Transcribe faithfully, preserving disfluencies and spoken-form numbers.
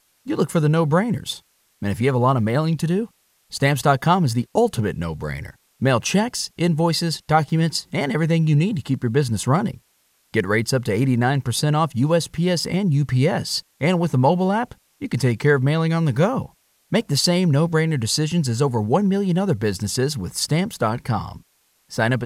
you look for the no-brainers. And if you have a lot of mailing to do, Stamps dot com is the ultimate no-brainer. Mail checks, invoices, documents, and everything you need to keep your business running. Get rates up to eighty-nine percent off U S P S and U P S. And with the mobile app, you can take care of mailing on the go. Make the same no-brainer decisions as over one million other businesses with Stamps dot com. Sign up at